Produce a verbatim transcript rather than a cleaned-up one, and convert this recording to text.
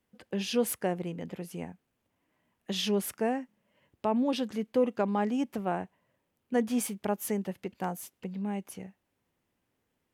Жесткое время, друзья. Жесткое. Поможет ли только молитва на десять процентов, пятнадцать процентов, понимаете?